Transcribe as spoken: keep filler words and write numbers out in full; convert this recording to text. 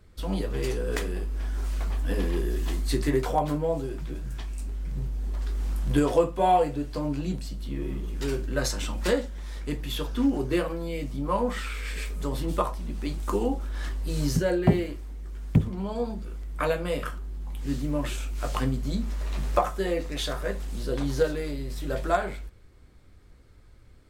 Il y avait, euh, euh, c'était les trois moments de, de, de repas et de temps de libre, si tu veux. Là, ça chantait. Et puis surtout, au dernier dimanche, dans une partie du Pays de Caux, ils allaient, tout le monde, à la mer. Le dimanche après-midi, ils partaient avec les charrettes, ils, ils allaient sur la plage.